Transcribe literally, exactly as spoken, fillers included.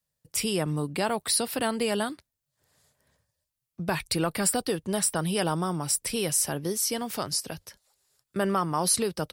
Temuggar också för den delen. Bertil har kastat ut nästan hela mammas teservis genom fönstret. Men mamma har slutat